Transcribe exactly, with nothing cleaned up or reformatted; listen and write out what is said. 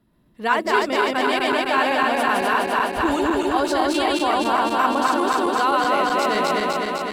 राज्य में अनेक प्रकारक फूल, औषधीय पौधा आ मशरूम उगाओल जाइत छै।